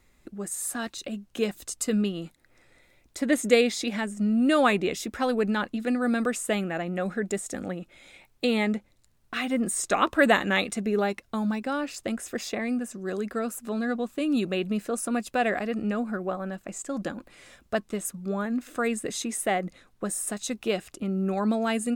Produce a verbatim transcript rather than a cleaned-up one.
It was such a gift to me. To this day, she has no idea. She probably would not even remember saying that. I know her distantly. And I didn't stop her that night to be like, oh my gosh, thanks for sharing this really gross, vulnerable thing. You made me feel so much better. I didn't know her well enough. I still don't. But this one phrase that she said was such a gift in normalizing